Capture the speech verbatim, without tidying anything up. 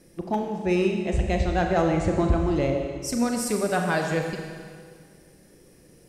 do como vem essa questão da violência contra a mulher. Simone Silva, da Rádio F.